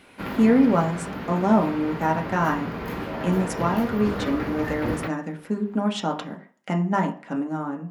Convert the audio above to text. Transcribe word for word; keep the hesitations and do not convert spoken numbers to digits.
Here he was, alone without a guide, in this wild region where there was neither food nor shelter, and night coming on.